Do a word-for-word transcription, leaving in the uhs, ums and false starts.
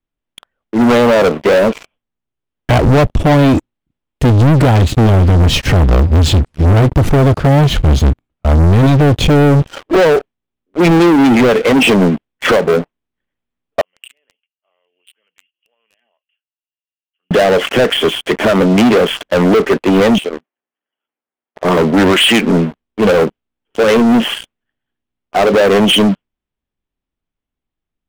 We ran out of gas. At what point did you guys know there was trouble? Was it right before the crash? Was it a minute or two? Well, we knew we had engine trouble. Our mechanic uh, was going to be flown out from Dallas, Texas to come and meet us and look at the engine. Uh, we were shooting, you know, flames out of that engine.